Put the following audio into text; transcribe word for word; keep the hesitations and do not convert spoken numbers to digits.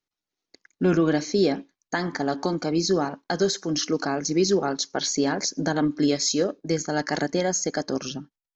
L'orografia tanca la conca visual a dos punts locals i visuals parcials de l'ampliació des de la carretera C catorze.